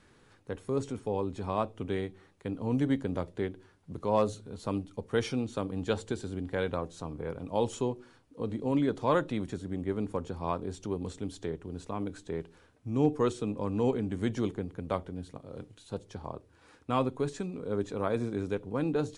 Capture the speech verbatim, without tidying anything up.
That first of all, jihad today can only be conducted because some oppression, some injustice has been carried out somewhere. And also, the only authority which has been given for jihad is to a Muslim state, to an Islamic state. No person or no individual can conduct an Islam, uh, such jihad. Now the question uh, which arises is that when does